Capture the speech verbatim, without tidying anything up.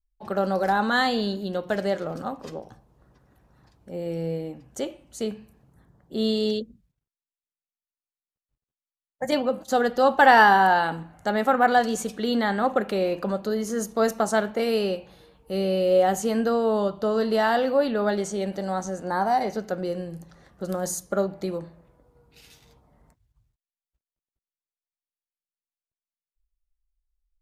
cronograma y, y no perderlo, ¿no? Como, eh, sí, sí. Y sí, sobre todo para también formar la disciplina, ¿no? Porque como tú dices, puedes pasarte eh, haciendo todo el día algo y luego al día siguiente no haces nada. Eso también, pues no es productivo.